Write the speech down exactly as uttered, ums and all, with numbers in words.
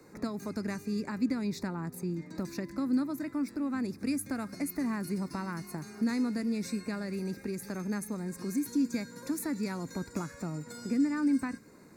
produktov, fotografií a videoinštalácií. To všetko v novozrekonštruovaných priestoroch Esterházyho paláca. V najmodernejších galerijných priestoroch na Slovensku zistíte, čo sa dialo pod plachtou. Generálnym park